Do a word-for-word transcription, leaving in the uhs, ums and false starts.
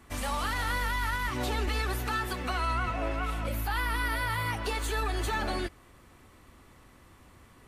No, I can't be responsible if I get you in trouble.